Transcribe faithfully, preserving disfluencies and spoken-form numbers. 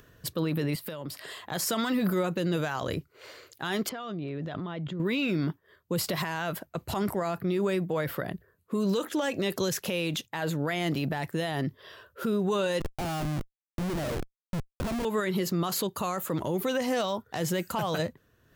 disbelief of these films. As someone who grew up in the Valley, I'm telling you that my dream was to have a punk rock new wave boyfriend who looked like Nicolas Cage as Randy back then, who would, um, you know, come over in his muscle car from over the hill, as they call it,